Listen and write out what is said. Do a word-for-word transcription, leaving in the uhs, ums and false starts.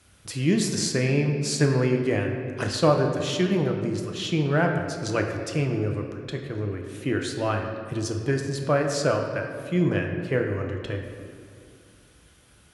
To use the same simile again, I saw that the shooting of these Lachine Rapids is like the taming of a particularly fierce lion. It is a business by itself that few men care to undertake.